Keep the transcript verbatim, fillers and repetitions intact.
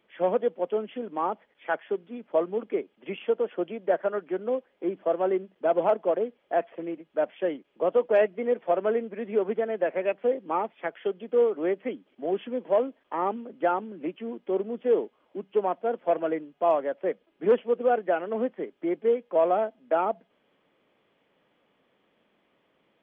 সহজে পচনশীল মাছ, শাকসবজি, ফলমূলকে দৃশ্যত সজীব দেখানোর জন্য এই ফরমালিন ব্যবহার করে এক শ্রেণীর ব্যবসায়ী। গত কয়েকদিনের ফরমালিন বিরোধী অভিযানে দেখা গেছে মাছ, শাকসবজি তো রয়েছেই, মৌসুমী ফল আম, জাম, লিচু, তরমুজেও উচ্চমাত্রার ফরমালিন পাওয়া গেছে। বৃহস্পতিবার জানানো হয়েছে পেঁপে, কলা, ডাব,